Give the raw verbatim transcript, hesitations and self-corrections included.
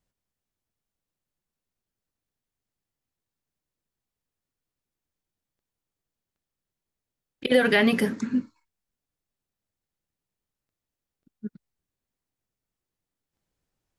Vida orgánica.